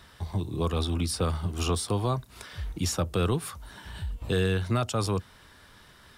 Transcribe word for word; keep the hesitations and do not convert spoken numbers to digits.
oraz ulica Wrzosowa i Saperów. Na czas